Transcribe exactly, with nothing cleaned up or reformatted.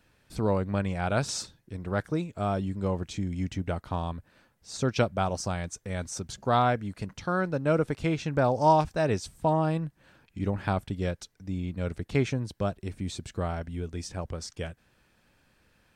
throwing money at us indirectly, uh, you can go over to youtube dot com, search up Battle Science, and subscribe. You can turn the notification bell off. That is fine. You don't have to get the notifications, but if you subscribe, you at least help us get